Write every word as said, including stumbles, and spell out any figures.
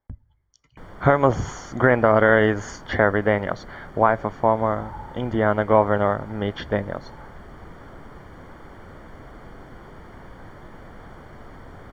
Herman's granddaughter is Cherry Daniels, wife of former Indiana Governor Mitch Daniels.